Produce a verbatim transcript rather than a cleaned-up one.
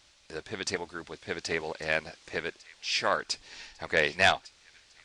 the pivot table group with pivot table and pivot chart. Okay, now